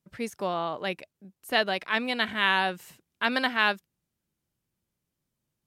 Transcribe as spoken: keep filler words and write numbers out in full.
preschool, like said, like, I'm going to have, I'm going to have